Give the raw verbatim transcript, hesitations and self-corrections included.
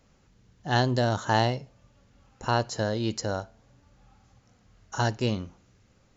and I pat it again.